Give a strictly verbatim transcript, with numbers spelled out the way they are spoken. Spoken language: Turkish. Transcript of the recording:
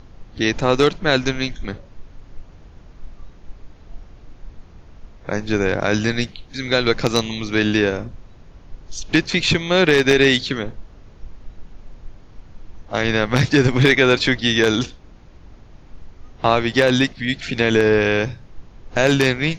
G T A dört mü Elden Ring mi? Bence de ya. Elden Ring bizim galiba kazandığımız belli ya. Split Fiction mı R D R iki mi? Aynen, bence de buraya kadar çok iyi geldi. Abi geldik büyük finale. Elden Ring